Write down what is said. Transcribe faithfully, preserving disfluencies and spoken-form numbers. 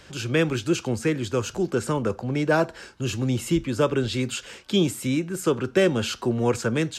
dos membros dos Conselhos de Auscultação da Comunidade nos municípios abrangidos, que incide sobre temas como orçamentos